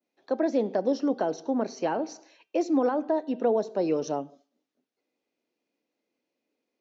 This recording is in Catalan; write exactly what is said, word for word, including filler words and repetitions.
que presenta dos locals comercials, és molt alta i prou espaiosa.